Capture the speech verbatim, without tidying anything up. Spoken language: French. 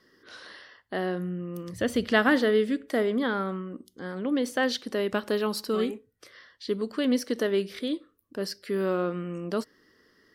Euh, ça, c'est Clara. J'avais vu que tu avais mis un, un long message que tu avais partagé en story. Oui. J'ai beaucoup aimé ce que tu avais écrit parce que euh, dans